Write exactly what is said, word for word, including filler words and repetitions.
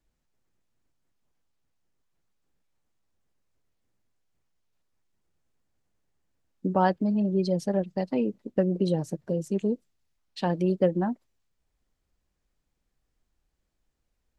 बाद में नहीं, ये जैसा लड़का है ना ये कभी भी जा सकता है, इसीलिए शादी ही करना।